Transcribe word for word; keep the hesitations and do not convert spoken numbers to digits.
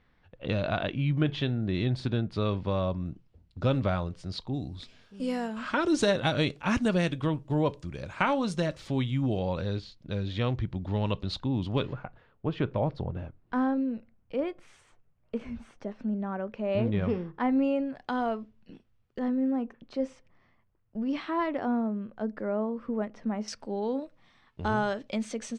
Uh, you mentioned the incidents of um, gun violence in schools. Yeah. How does that, I mean, I never had to grow grow up through that. How is that for you all as as young people growing up in schools? What What's your thoughts on that? Um, it's it's definitely not okay. Yeah. I mean, uh, I mean, like, just, we had um a girl who went to my school, mm-hmm. uh, in sixth